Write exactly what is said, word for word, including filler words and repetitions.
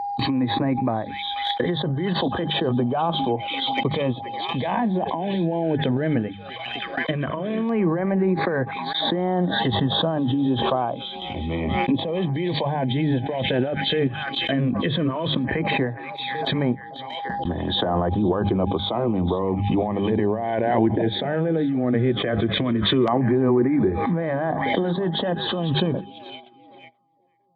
from these snake bites. It's a beautiful picture of the gospel because God's the only one with the remedy. And the only remedy for sin is his son, Jesus Christ. Amen. And so it's beautiful how Jesus brought that up too. And it's an awesome picture to me. Man, it sounds like you working up a sermon, bro. You want to let it ride out with that sermon or you want to hit chapter twenty-two? I'm good with either. Man, I, let's hit chapter twenty-two.